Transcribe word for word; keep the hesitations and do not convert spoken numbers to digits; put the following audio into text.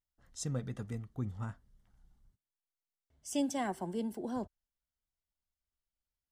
Xin mời biên tập viên Quỳnh Hoa. Xin chào phóng viên Vũ Hợp.